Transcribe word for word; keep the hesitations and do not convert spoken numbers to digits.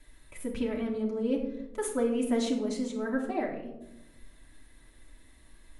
said Peter amiably. "This lady says she wishes you were her fairy."